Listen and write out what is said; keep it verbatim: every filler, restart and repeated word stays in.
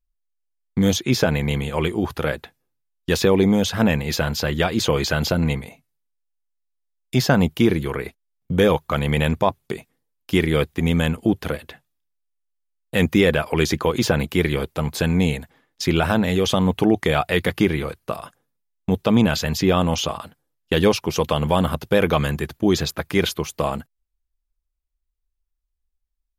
Myös isäni nimi oli Uhtred, ja se oli myös hänen isänsä ja isoisänsä nimi. Isäni kirjuri, Beokka-niminen pappi, kirjoitti nimen Uhtred. En tiedä, olisiko isäni kirjoittanut sen niin, sillä hän ei osannut lukea eikä kirjoittaa, mutta minä sen sijaan osaan, ja joskus otan vanhat pergamentit puisesta kirstustaan